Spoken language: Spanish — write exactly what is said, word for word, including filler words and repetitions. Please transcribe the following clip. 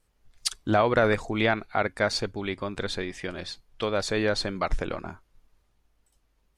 La obra de Julián Arcas se publicó en tres ediciones, todas ellas en Barcelona.